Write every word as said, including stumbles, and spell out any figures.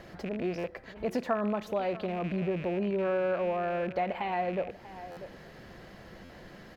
to the music. It's a term much like, you know, Be the Believer or Deadhead.